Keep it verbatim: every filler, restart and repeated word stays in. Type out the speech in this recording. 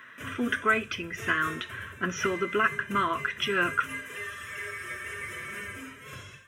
muffled grating sound and saw the black mark jerk